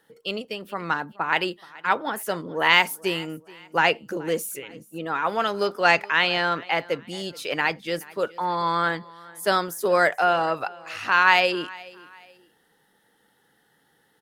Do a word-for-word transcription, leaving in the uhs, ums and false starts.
anything from my body, I want some lasting, like, glisten. You know, I want to look like I am at the beach and I just put on some sort of high